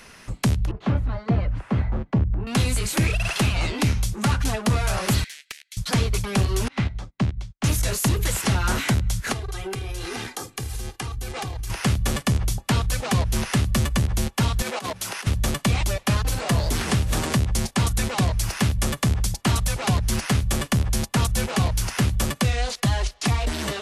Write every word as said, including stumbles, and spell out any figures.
Kiss my lips. Music's freaking. Rock my world. Play the game. Disco superstar. Call my name. Off the roll. Off the roll. Off the roll. Yeah, we're on the roll. Off the roll. Off the roll. Off the roll. Girls love techno.